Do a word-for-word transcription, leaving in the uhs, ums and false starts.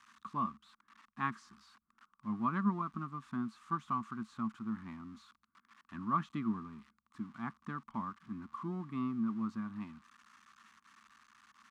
clubs, axes, or whatever weapon of offense first offered itself to their hands, and rushed eagerly to act their part in the cruel game that was at hand.